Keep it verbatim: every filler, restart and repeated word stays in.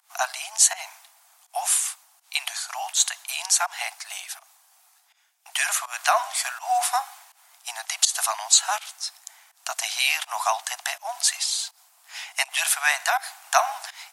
alleen zijn of in de grootste eenzaamheid leven? Durven we dan geloven in het diepste van ons hart dat de Heer nog altijd bij ons is? En durven wij dan